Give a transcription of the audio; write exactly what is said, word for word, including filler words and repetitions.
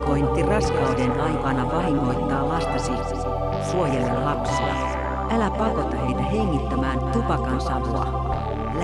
Pointti raskauden aikana vahingoittaa lastasi. Suojele lapsia. Älä pakota heitä hengittämään tupakan savua.